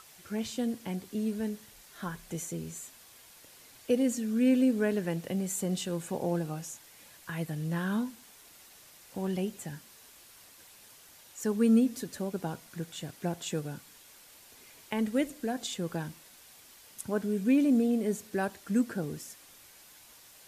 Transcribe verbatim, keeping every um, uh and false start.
depression, and even heart disease. It is really relevant and essential for all of us, either now or later. So we need to talk about blood sugar. And with blood sugar, what we really mean is blood glucose.